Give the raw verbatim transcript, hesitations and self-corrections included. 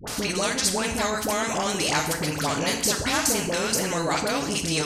the largest wind power farm on the African continent, surpassing those in Morocco, Ethiopia,